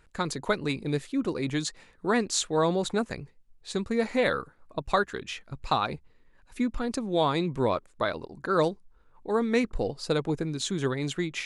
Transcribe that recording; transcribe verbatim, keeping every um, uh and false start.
Consequently, in the feudal ages, rents were almost nothing. Simply a hare, a partridge, a pie, a few pints of wine brought by a little girl, or a maypole set up within the suzerain's reach.